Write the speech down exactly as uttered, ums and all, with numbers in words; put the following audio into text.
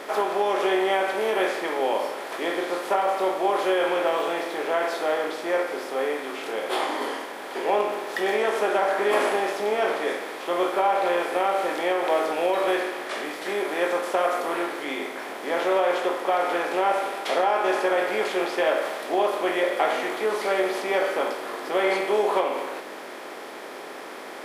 Царство Божие не от мира сего, и это Царство Божие мы должны стяжать в своем сердце, в своей душе. Он смирился до крестной смерти, чтобы каждый из нас имел возможность вести это Царство любви. Я желаю, чтобы каждый из нас радость родившимся Господе ощутил своим сердцем, своим духом,